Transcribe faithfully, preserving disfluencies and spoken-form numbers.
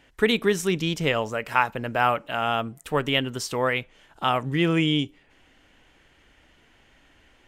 pretty grisly details that happen about um, toward the end of the story. Uh, really